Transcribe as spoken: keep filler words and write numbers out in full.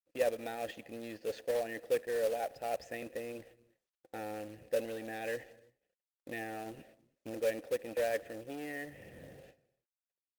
If you have a mouse, you can use the scroll on your clicker, or laptop, same thing. Um, doesn't really matter. Now, I'm going to go ahead and click and drag from here.